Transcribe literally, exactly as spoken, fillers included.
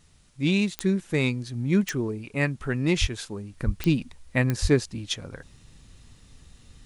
These two things mutually and perniciously compete and assist each other.